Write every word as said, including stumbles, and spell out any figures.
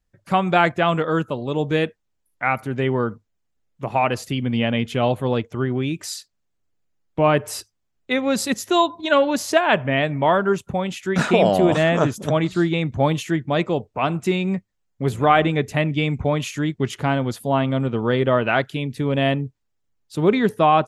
come back down to earth a little bit after they were the hottest team in the N H L for like three weeks. But it was, it's still, you know, it was sad, man. Marner's point streak came Aww. to an end. His twenty-three game point streak. Michael Bunting was riding a ten game point streak, which kind of was flying under the radar. That came to an end. So what are your thoughts